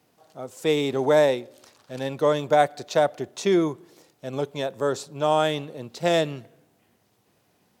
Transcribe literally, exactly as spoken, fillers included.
uh, fade away. And then going back to chapter two and looking at verse nine and ten,